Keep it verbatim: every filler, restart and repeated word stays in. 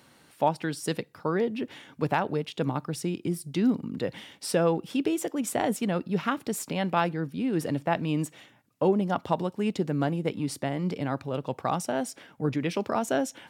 fosters civic courage, without which democracy is doomed. So he basically says, you know, you have to stand by your views. And if that means owning up publicly to the money that you spend in our political process or judicial process,